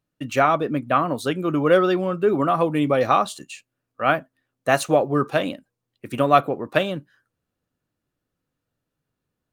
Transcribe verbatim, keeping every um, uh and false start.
a job at McDonald's. They can go do whatever they want to do. We're not holding anybody hostage, right? That's what we're paying. If you don't like what we're paying,